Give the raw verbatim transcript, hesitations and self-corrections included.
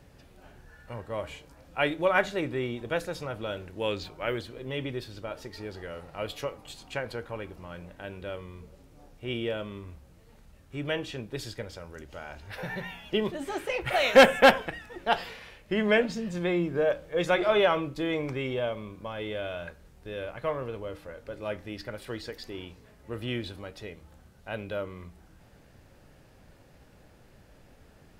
Oh gosh. I, well, actually, the, the best lesson I've learned was, I was, maybe this was about six years ago, I was tr chatting to a colleague of mine, and um, he, um, he mentioned, this is going to sound really bad. he, this is a safe place. He mentioned to me that, he's like, oh yeah, I'm doing the, um, my, uh, the, I can't remember the word for it, but like these kind of three sixty reviews of my team. And um,